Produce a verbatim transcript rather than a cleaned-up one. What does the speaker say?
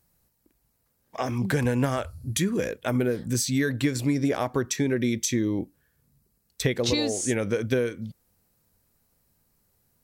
I'm gonna not do it. I'm gonna, this year gives me the opportunity to take a Choose. little, you know, the, the,